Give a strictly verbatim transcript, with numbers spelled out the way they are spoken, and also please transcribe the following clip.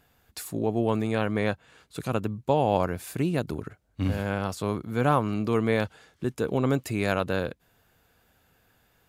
Två våningar med så kallade barfredor. Mm. Eh, alltså verandor med lite ornamenterade